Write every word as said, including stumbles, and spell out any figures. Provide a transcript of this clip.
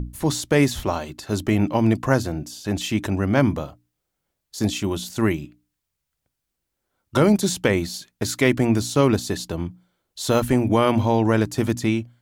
for spaceflight has been omnipresent since she can remember, since she was three. Going to space, escaping the solar system, surfing wormhole relativity,